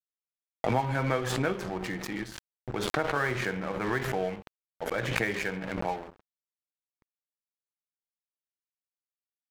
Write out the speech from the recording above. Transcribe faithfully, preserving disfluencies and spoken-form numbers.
Among her most notable duties was preparation of the reform of education in Poland.